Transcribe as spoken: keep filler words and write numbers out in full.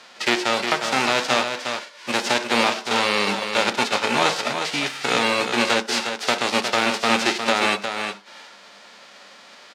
Täter Praxenleiter in der Zeit gemacht, ähm, der Rettungswache Neuss aktiv, ähm, bin seit zweitausendzweiundzwanzig dann